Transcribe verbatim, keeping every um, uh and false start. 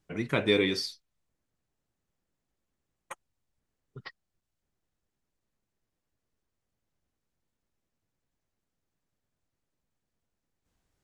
É brincadeira isso.